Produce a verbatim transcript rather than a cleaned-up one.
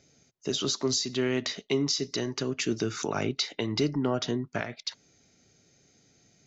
This was considered incidental to the flight and did not impact